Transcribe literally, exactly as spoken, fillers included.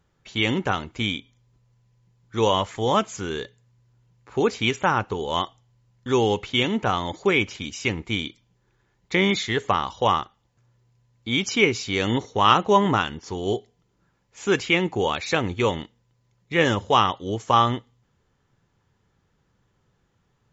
平等地。若佛子菩提萨埵入平等慧体性地，真实法化，一切行华光满足，四天果盛用，任化无方。